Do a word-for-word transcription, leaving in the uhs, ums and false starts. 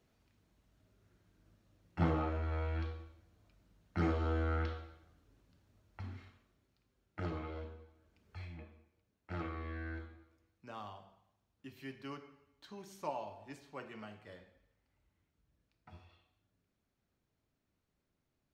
Now, if you do too soft, this is what you might get.